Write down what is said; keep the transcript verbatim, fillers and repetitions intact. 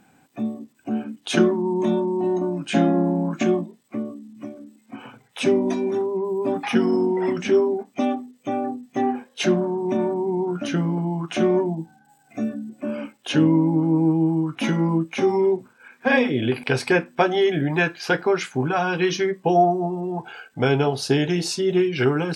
Choo, choo, choo. Choo, choo, choo. Choo, choo, choo. Choo, choo, choo. Hey, les casquettes, paniers, lunettes, sacoches, foulards et jupons. Maintenant c'est décidé, je laisse